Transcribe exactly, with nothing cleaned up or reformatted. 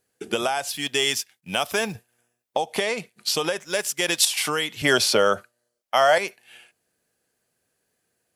The last few days, nothing? Okay, so let, let's get it straight here, sir. All right?